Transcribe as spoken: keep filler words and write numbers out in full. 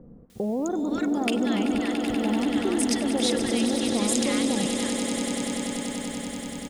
over booking ആയതിനാൽ